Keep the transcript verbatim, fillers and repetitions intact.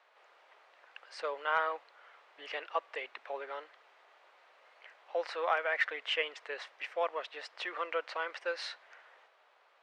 So now we can update the polygon. Also, I've actually changed this. Before it was just two hundred times this.